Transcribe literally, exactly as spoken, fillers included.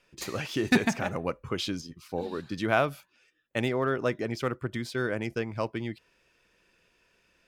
Like it, it's kind of what pushes you forward. Did you have any order, like any sort of producer, anything helping you?